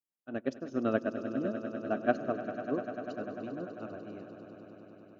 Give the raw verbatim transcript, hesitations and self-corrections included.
En aquesta zona de Catalunya, la casta del cacador es denomina abadia.